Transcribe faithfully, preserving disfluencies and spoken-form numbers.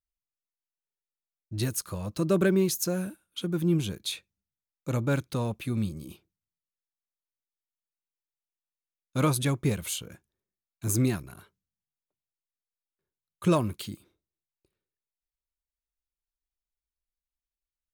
Dziecko to dobre miejsce, żeby w nim żyć. Roberto Piumini. Rozdział pierwszy. Zmiana. Klonki.